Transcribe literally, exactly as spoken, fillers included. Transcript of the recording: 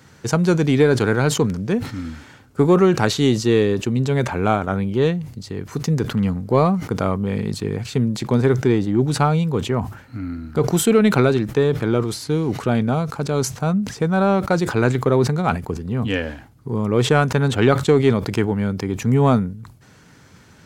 삼자들이 이래라 저래라 할 수 없는데 음. 그거를 다시 이제 좀 인정해 달라라는 게 이제 푸틴 대통령과 그 다음에 이제 핵심 집권 세력들의 이제 요구 사항인 거죠. 음. 그러니까 구소련이 갈라질 때 벨라루스, 우크라이나, 카자흐스탄 세 나라까지 갈라질 거라고 생각 안 했거든요. 예. 어, 러시아한테는 전략적인 어떻게 보면 되게 중요한